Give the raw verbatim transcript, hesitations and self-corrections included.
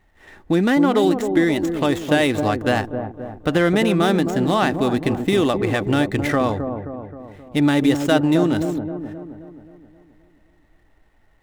We may not all experience close shaves like that, but there are many moments in life where we can feel like we have no control. It may be a sudden illness,